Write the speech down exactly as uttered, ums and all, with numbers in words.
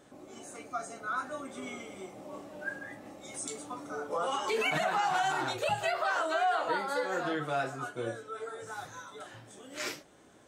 E sem fazer nada ou de... E sem espancar? O que que tá falando? O que que tá falando? Tem que ser faz essas coisas.